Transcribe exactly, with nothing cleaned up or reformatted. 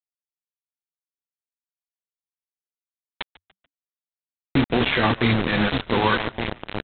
People shopping in a store.